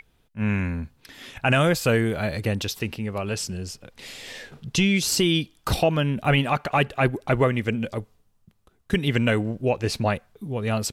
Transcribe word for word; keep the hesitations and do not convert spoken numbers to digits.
Mm. And I also, again, just thinking of our listeners, do you see common, I mean, I, I, I, I won't even, I couldn't even know what this might, what the answer